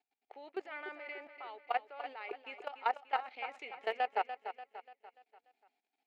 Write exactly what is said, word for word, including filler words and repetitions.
खूप जाणां मेरेन पावपाचो लायकीचो आसता हें सिद्ध जाता.